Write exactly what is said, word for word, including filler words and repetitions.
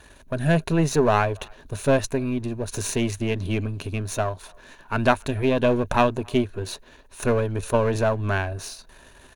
When Hercules arrived, the first thing he did was to seize the inhuman king himself, and after he had overpowered the keepers, throw him before his own mares.